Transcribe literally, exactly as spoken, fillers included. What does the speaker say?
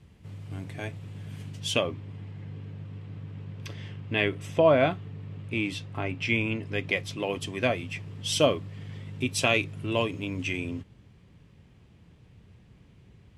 Okay, so now fire is a gene that gets lighter with age, so it's a lightning gene.